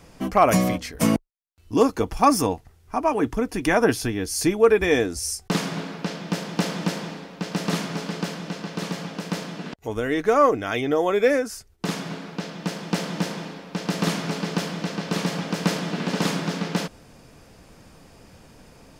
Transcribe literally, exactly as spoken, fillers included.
Product feature. Look, a puzzle. How about we put it together so you see what it is? Well, there you go. Now you know what it is.